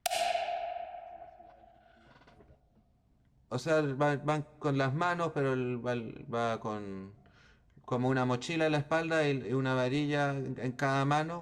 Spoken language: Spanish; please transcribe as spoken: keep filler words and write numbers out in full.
O sea, van, van con las manos, pero el- va, va con como una mochila en la espalda y y una varilla en, en cada mano